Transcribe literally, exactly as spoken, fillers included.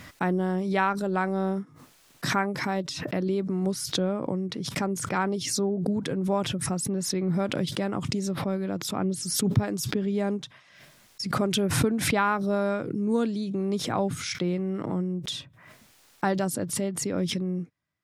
eine jahrelange Krankheit erleben musste und ich kann es gar nicht so gut in Worte fassen. Deswegen hört euch gern auch diese Folge dazu an. Es ist super inspirierend. Sie konnte fünf Jahre nur liegen, nicht aufstehen und all das erzählt sie euch in